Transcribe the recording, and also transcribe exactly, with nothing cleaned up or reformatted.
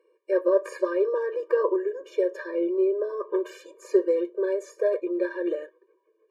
Er war zweimaliger Olympiateilnehmer und Vize-Weltmeister in der Halle.